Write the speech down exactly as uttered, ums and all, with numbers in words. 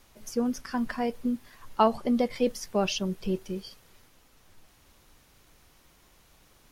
Infektionskrankheiten auch in der Krebsforschung tätig.